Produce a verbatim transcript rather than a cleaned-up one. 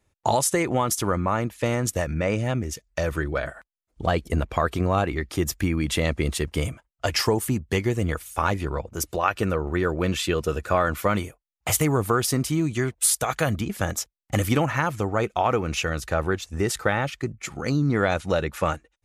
Allstate wants to remind fans that mayhem is everywhere. Like in the parking lot at your kid's Pee Wee championship game. A trophy bigger than your five-year-old is blocking the rear windshield of the car in front of you. As they reverse into you, you're stuck on defense. And if you don't have the right auto insurance coverage, this crash could drain your athletic fund.